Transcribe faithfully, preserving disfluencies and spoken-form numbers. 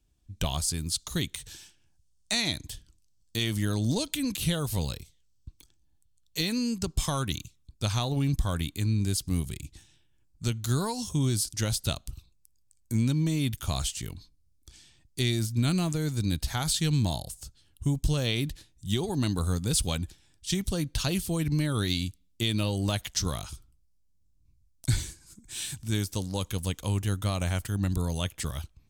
Dawson's Creek. And if you're looking carefully, in the party, the Halloween party in this movie, the girl who is dressed up in the maid costume is none other than Natasha Malth, who played, you'll remember her this one, she played Typhoid Mary in Elektra. There's the look of like, oh dear God, I have to remember Elektra.